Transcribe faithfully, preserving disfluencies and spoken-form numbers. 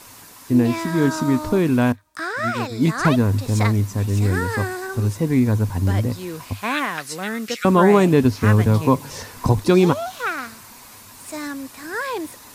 지난 십이월 십일 토요일 날 우리가 그 일 차전, 대망 일 차전이 열려서 저도 새벽에 가서 봤는데 드라마 너무 많이 내렸어요. 그래갖고 걱정이 많